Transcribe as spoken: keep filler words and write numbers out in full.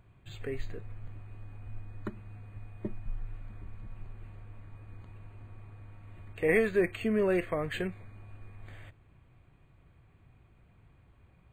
Just paste it. Okay, here's the accumulate function.